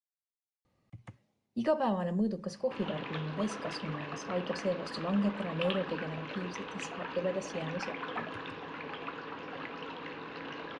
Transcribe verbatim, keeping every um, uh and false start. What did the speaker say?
Igapäevane mõõdukas kohvitarbimine täiskasvanueas aitab seevastu langetada neurodegeneratiivsetesse kebedesse jäämise ohtu.